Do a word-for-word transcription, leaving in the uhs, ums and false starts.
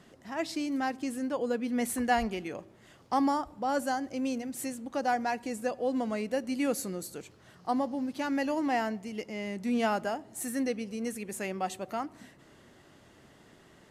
her şeyin merkezinde olabilmesinden geliyor. Ama bazen eminim siz bu kadar merkezde olmamayı da diliyorsunuzdur. Ama bu mükemmel olmayan dünyada, sizin de bildiğiniz gibi Sayın Başbakan,